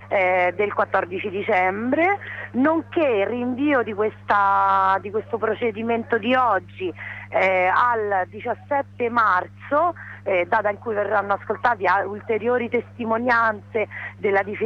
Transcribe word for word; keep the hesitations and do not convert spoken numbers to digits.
eh, del quattordici dicembre, nonché il rinvio di, questa, di questo procedimento di oggi eh, al diciassette marzo, eh, data in cui verranno ascoltati ulteriori testimonianze della difesa